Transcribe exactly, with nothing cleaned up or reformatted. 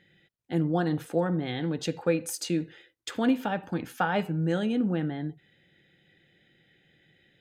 and one in four men, which equates to twenty-five point five million women